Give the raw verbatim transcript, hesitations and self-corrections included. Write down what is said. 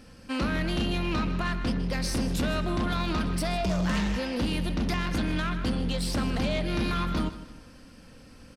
Money in my pocket, got some trouble on my tail. I can hear the dials knocking, guess I'm heading off the